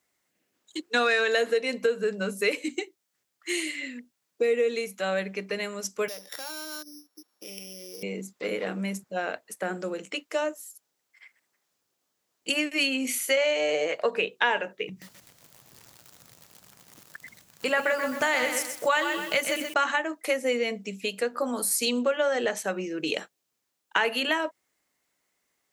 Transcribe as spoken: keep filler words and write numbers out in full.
No veo la serie, entonces no sé. Pero listo, a ver qué tenemos por acá. Eh, espera, me está, está dando vuelticas. Y dice, ok, arte. Y la pregunta es, ¿cuál es el pájaro que se identifica como símbolo de la sabiduría? Águila,